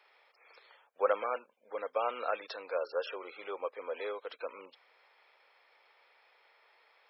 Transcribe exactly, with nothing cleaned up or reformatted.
Bwana Bwana Ban alitangaza shauri hilo mapema leo katika mji